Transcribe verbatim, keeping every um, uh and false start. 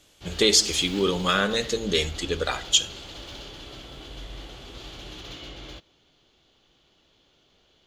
Gigantesche figure umane tendenti le braccia.